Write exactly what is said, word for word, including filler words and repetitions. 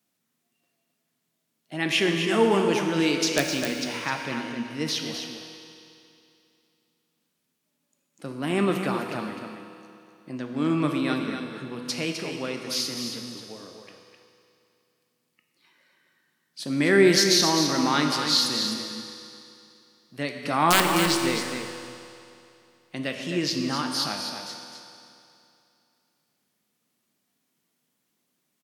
And I'm sure no one was really expecting it to happen in this way. The Lamb of God coming in the womb of a young girl who will take away the sins of the world. So Mary's song reminds us then that God is there and that he is not silent.